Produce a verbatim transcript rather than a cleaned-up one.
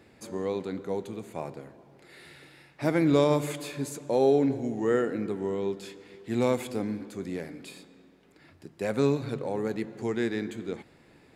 this world and go to the Father. Having loved his own who were in the world, he loved them to the end. The devil had already put it into the